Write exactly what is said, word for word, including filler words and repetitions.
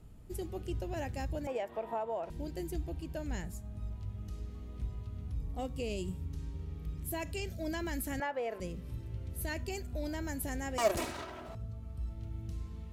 Júntense un poquito para acá con ellas, por favor. Júntense un poquito más. Ok. Saquen una manzana verde. Saquen una manzana verde.